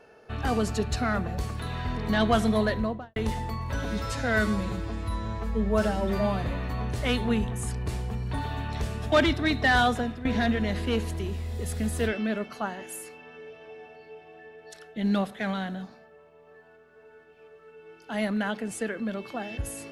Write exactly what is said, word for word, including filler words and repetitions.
I was determined. And I wasn't gonna let nobody deter me from what I wanted. Eight weeks. forty-three thousand three hundred fifty is considered middle class in North Carolina. I am now considered middle class.